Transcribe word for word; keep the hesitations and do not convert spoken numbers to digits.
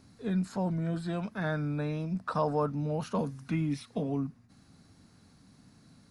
Info Museum and name covered most of these old